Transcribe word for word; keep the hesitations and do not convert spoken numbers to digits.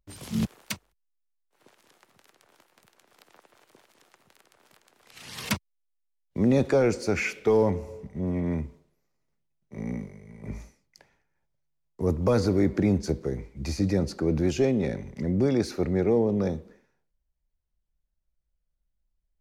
Мне кажется, что м- м- вот базовые принципы диссидентского движения были сформированы